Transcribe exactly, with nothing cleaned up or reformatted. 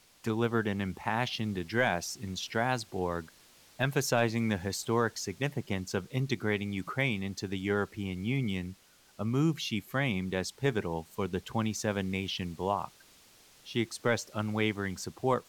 delivered an impassioned address in Strasbourg, emphasizing the historic significance of integrating Ukraine into the European Union, a move she framed as pivotal for the twenty-seven nation bloc. She expressed unwavering support